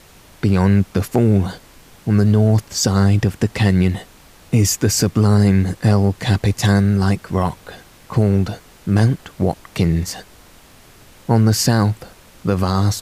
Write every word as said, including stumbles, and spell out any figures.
Beyond the fall, on the north side of the canyon, is the sublime El Capitan-like rock called Mount Watkins. On the south, the vast